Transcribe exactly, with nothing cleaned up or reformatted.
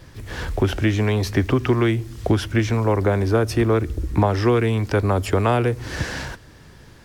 cu sprijinul Institutului, cu sprijinul organizațiilor majore internaționale.